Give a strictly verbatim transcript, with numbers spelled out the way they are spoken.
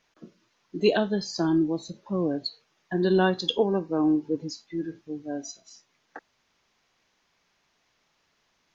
The other son was a poet, and delighted all of Rome with his beautiful verses.